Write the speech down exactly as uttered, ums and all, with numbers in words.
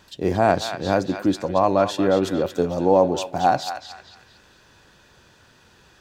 It has. It has decreased a lot last year, obviously, after the law was passed.